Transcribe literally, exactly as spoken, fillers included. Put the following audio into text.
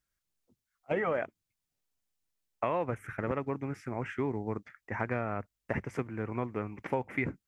ايوه يعني. اه بس خلي بالك برضه ميسي معهوش يورو برضه، دي حاجه تحتسب لرونالدو المتفوق فيها.